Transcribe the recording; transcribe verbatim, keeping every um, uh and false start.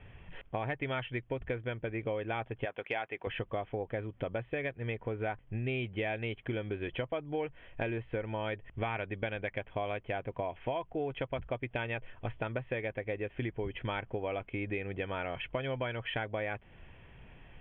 A heti második podcastben pedig, ahogy láthatjátok, játékosokkal fogok ezúttal beszélgetni, méghozzá négyel, négy különböző csapatból. Először majd Váradi Benedeket hallhatjátok, a Falkó csapatkapitányát, aztán beszélgetek egyet Filipovics Márkóval, aki idén ugye már a spanyol bajnokságban játszott.